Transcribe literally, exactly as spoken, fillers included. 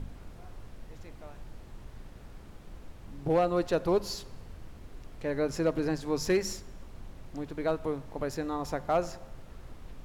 Boa noite a todos. Quero agradecer a presença de vocês. Muito obrigado por comparecer na nossa casa.